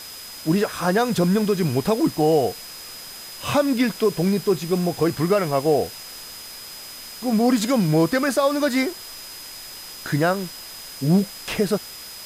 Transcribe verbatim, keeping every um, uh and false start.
우리 한양 점령도 지금 못하고 있고 함길도 독립도 지금 뭐 거의 불가능하고 그 우리 지금 뭐 때문에 싸우는 거지? 그냥 욱해서